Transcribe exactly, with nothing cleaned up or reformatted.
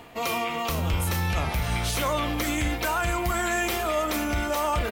Show me thy way, O Lord.